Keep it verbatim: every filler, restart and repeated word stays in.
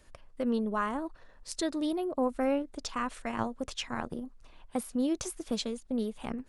The meanwhile stood leaning over the taffrail with Charlie, as mute as the fishes beneath him.